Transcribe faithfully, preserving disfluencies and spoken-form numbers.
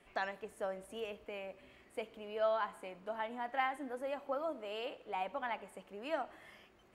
También es que en sí este, se escribió hace dos años atrás, entonces había juegos de la época en la que se escribió.